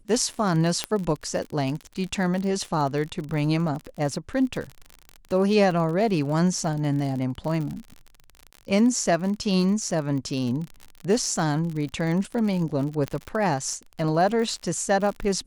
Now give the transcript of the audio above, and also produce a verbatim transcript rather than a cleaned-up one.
This fondness for books at length determined his father to bring him up as a printer, though he had already one son in that employment. In seventeen seventeen, this son returned from England with a press and letters to set up his